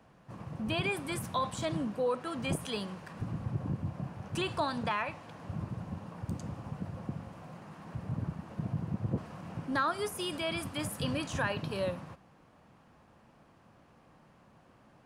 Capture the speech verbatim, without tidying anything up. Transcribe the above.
there is this option, go to this link. Click on that. Now you see there is this image right here.